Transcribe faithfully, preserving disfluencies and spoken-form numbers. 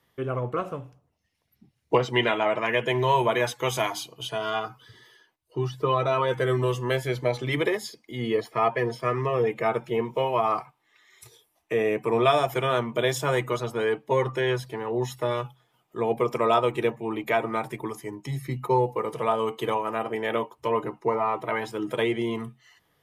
de largo plazo? Pues mira, la verdad que tengo varias cosas. O sea, justo ahora voy a tener unos meses más libres y estaba pensando dedicar tiempo a, eh, por un lado, hacer una empresa de cosas de deportes que me gusta. Luego, por otro lado, quiero publicar un artículo científico. Por otro lado, quiero ganar dinero todo lo que pueda a través del trading.